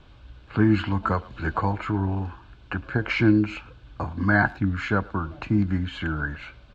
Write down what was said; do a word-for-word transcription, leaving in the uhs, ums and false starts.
Please look up the cultural depictions of Matthew Shepard T V series.